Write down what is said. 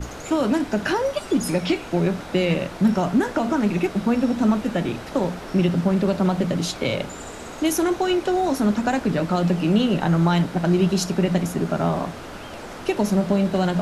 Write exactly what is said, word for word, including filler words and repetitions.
そう、なんか還元率が結構良くて、なんか、なんかわかんないけど結構ポイントが溜まってたり、ふと見るとポイントが溜まってたりして、で、そのポイントをその宝くじを買うときに、あの前、なんか値引きしてくれたりするから、結構そのポイントはなんか